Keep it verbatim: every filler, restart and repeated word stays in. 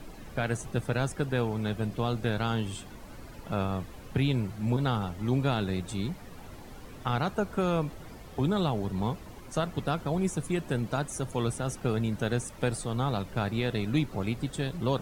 care să te ferească de un eventual deranj uh, prin mâna lungă a legii, arată că, până la urmă, s-ar putea ca unii să fie tentați să folosească în interes personal al carierei lui politice, lor